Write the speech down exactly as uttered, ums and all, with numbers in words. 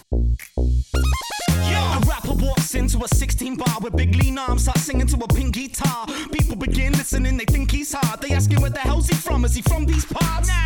A rapper walks into a sixteen bar with big lean arms, starts singing to a pink guitar. People begin listening, they think he's hard. They ask him where the hell's he from, is he from these parts? Nah.